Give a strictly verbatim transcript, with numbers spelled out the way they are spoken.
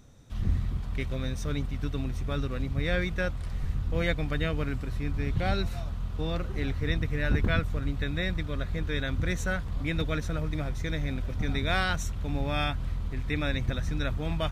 que comenzó el Instituto Municipal de Urbanismo y Hábitat, hoy acompañado por el presidente de CALF, por el gerente general de CALF, por el intendente y por la gente de la empresa, viendo cuáles son las últimas acciones en cuestión de gas, cómo va el tema de la instalación de las bombas